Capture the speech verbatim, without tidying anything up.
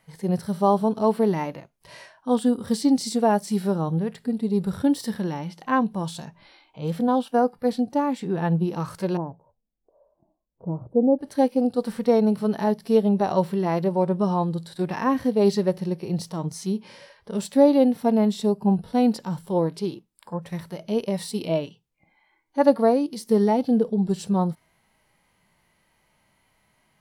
echt in het geval van overlijden. Als uw gezinssituatie verandert, kunt u die begunstigenlijst aanpassen, evenals welk percentage u aan wie achterlaat. Klachten met betrekking tot de verdeling van uitkering bij overlijden worden behandeld door de aangewezen wettelijke instantie, de Australian Financial Complaints Authority, kortweg de A F C A. Heather Gray is de leidende ombudsman.